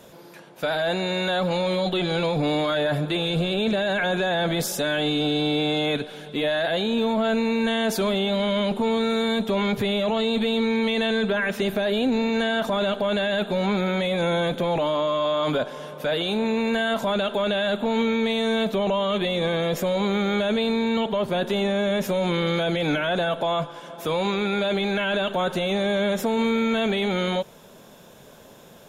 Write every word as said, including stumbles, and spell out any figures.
فأنه يضله ويهديه إلى عذاب السعير. يا أيها الناس إن كنتم في ريب من البعث فإنا خلقناكم من تراب فإنا خلقناكم من تراب ثم من نطفة ثم من علقة ثم من علقة ثم من